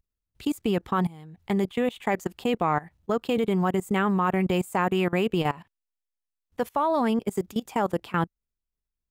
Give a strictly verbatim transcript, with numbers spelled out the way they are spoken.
Peace be upon him, and the Jewish tribes of Khaybar, located in what is now modern-day Saudi Arabia. The following is a detailed account